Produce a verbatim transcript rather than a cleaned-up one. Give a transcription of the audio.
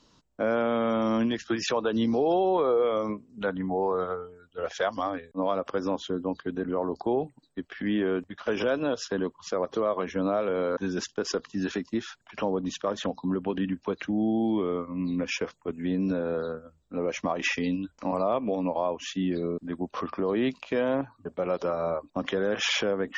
euh, une exposition d'animaux, euh, d'animaux euh, de la ferme. Hein. On aura la présence donc d'éleveurs locaux. Et puis euh, du CREGEN, c'est le conservatoire régional euh, des espèces à petits effectifs, plutôt en voie de disparition, comme le baudet du Poitou, euh, la chèvre poitevine, euh, la vache marichine. Voilà. Bon, on aura aussi euh, des groupes folkloriques, des balades à, en calèche avec